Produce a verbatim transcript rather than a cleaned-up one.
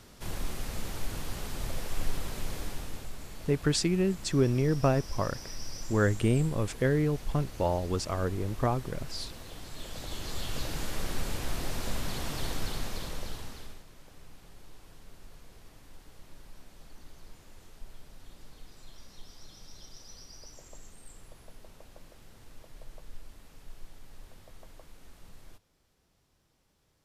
They proceeded to a nearby park, where a game of aerial punt ball was already in progress.